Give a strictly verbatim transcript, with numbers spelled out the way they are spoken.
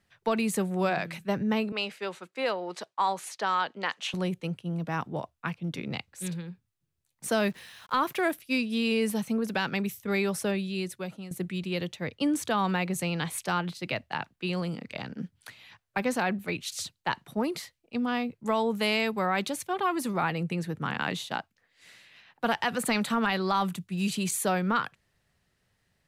bodies of work that make me feel fulfilled, I'll start naturally thinking about what I can do next. Mm-hmm. So after a few years, I think it was about maybe three or so years working as a beauty editor at InStyle magazine, I started to get that feeling again. I guess I'd reached that point in my role there where I just felt I was writing things with my eyes shut. But at the same time, I loved beauty so much.